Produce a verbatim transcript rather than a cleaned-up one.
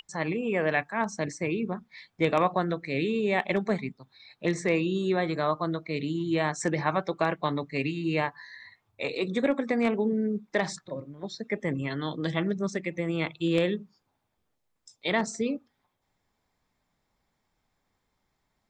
salía de la casa, él se iba, llegaba cuando quería, era un perrito, él se iba, llegaba cuando quería, se dejaba tocar cuando quería. Eh, eh, yo creo que él tenía algún trastorno, no sé qué tenía, no, no, realmente no sé qué tenía, y él era así.